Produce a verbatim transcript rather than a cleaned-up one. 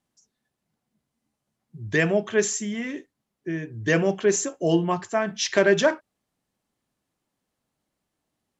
demokrasiyi e, demokrasi olmaktan çıkaracak